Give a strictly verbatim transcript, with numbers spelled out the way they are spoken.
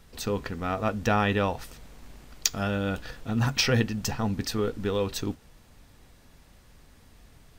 talking about, that died off, uh, and that traded down between below two.